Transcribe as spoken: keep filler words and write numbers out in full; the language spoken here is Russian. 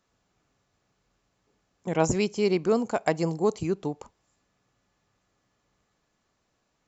развитие ребенка один год ютуб